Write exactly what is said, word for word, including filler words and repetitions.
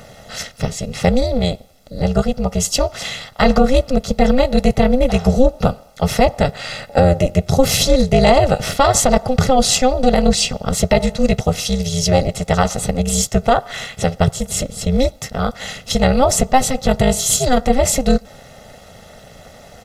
enfin c'est une famille, mais l'algorithme en question, algorithme qui permet de déterminer des groupes, en fait, euh, des, des profils d'élèves face à la compréhension de la notion. Hein. C'est pas du tout des profils visuels, et cetera. Ça, ça n'existe pas. Ça fait partie de ces, ces mythes. Hein. Finalement, c'est pas ça qui intéresse ici. L'intérêt, c'est de